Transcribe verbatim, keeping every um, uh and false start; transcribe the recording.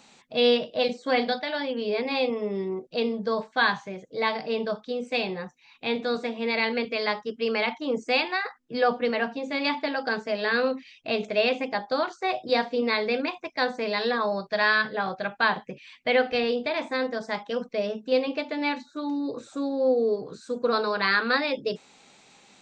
Eh, el sueldo te lo dividen en, en dos fases, la- en dos quincenas. Entonces, generalmente en la qui- primera quincena, los primeros quince días te lo cancelan el trece catorce y a final de mes te cancelan la otra, la otra parte. Pero qué interesante, o sea, que ustedes tienen que tener su, su, su cronograma de, de